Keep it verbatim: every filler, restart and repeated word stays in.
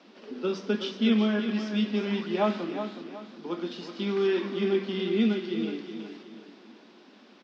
Досточтимые пресвитеры и диаконы, благочестивые иноки и инокини,